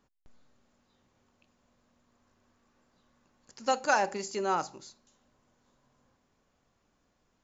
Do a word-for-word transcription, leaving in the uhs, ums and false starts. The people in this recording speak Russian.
кто такая кристина асмус